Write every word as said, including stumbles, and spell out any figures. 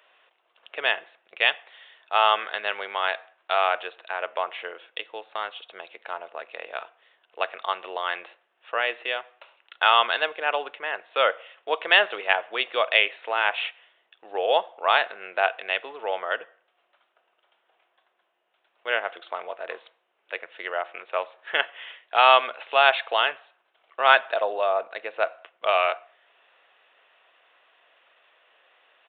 commands, okay? Um, and then we might uh, just add a bunch of equal signs just to make it kind of like a uh, like an underlined phrase here. Um, and then we can add all the commands. So what commands do we have? We got a slash raw, right? And that enables raw mode. We don't have to explain what that is. They can figure out for themselves. um, slash clients, right? That'll, uh, I guess that, uh,